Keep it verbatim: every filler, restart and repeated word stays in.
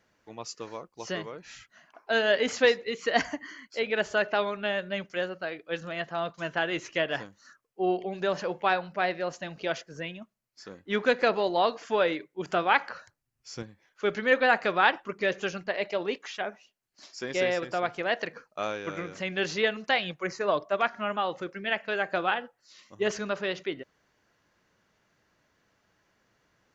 Um maço de tabaco lá Sim. para baixo. Uh, isso foi. Isso é, é engraçado que estavam na, na empresa, tá, hoje de manhã estavam a comentar isso, que era o, um deles, o pai, um pai deles tem um quiosquezinho. Sim. E o que acabou logo foi o tabaco. Sim. Foi a primeira coisa a acabar, porque as pessoas não têm aquele líquido, sabes? Sim, que sim, é sim, o tabaco sim. elétrico. Ah, yeah, porque yeah. sem energia não tem, por isso foi logo. O tabaco normal foi a primeira coisa a acabar, uhum. e a segunda foi as pilhas.